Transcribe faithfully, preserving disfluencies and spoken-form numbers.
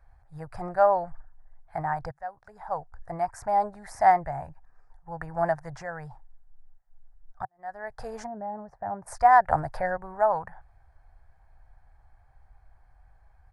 You can go, and I devoutly hope the next man you sandbag will be one of the jury." On another occasion, a man was found stabbed on the Caribou Road.